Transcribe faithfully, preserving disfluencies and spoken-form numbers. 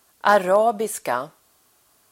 arabiska